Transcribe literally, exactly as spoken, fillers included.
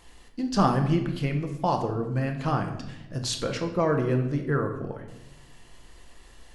In time, he became the father of mankind and special guardian of the Iroquois.